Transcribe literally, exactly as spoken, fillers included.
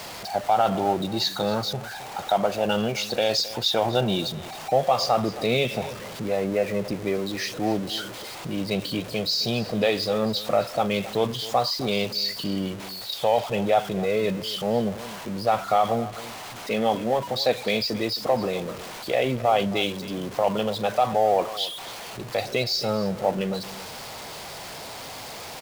reparador, de descanso, acaba gerando um estresse para o seu organismo. Com o passar do tempo, e aí a gente vê os estudos, dizem que tem cinco, dez anos, praticamente todos os pacientes que sofrem de apneia do sono, eles acabam tendo alguma consequência desse problema, que aí vai desde problemas metabólicos, hipertensão, problemas